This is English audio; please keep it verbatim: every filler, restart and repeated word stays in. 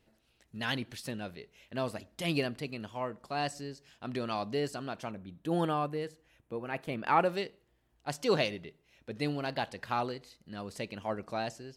ninety percent of it. And I was like, dang it, I'm taking hard classes. I'm doing all this. I'm not trying to be doing all this. But when I came out of it, I still hated it. But then when I got to college and I was taking harder classes,